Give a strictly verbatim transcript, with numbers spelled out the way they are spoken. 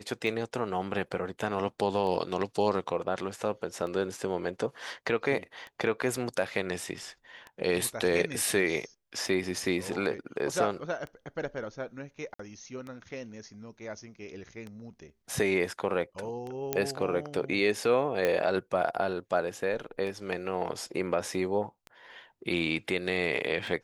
hecho tiene otro nombre, pero ahorita no lo puedo, no lo puedo recordar, lo he estado pensando en este momento. Creo que, Sí, creo que es mutagénesis. Este, sí, mutagénesis. sí, sí, sí, sí, Ok. le- le- O sea, son, o sea, esp- espera, espera. O sea, no es que adicionan genes, sino que hacen que el gen mute. sí, es correcto, es correcto. Y Oh. eso, eh, al pa- al parecer, es menos invasivo y tiene efectos